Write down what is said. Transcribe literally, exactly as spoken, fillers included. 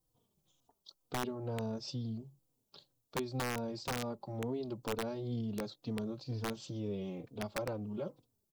Pero nada, sí, pues nada, estaba como viendo por ahí las últimas noticias así de la farándula.